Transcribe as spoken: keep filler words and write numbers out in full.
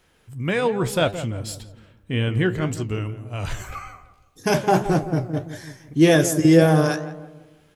Male receptionist in Here Comes the Boom. Uh. Yes, the uh,